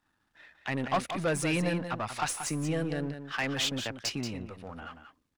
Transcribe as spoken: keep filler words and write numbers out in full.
einen oft übersehenen, aber faszinierenden heimischen Reptilienbewohner.